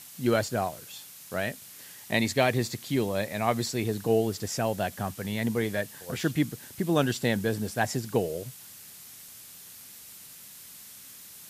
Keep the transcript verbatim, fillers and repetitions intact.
U S dollars, right? And he's got his tequila, and obviously his goal is to sell that company. Anybody that, I'm sure people people understand business, that's his goal.